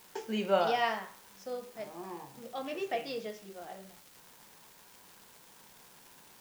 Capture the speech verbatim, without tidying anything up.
ya so pat~ or maybe patty is just liver I don't know